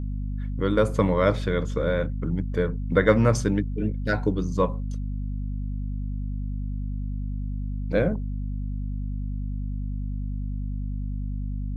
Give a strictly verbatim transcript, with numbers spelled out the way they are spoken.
بيقول لي لسه ما غيرش غير سؤال في الميد تيرم، ده جاب نفس الميد تيرم بتاعكم بالظبط. ايه؟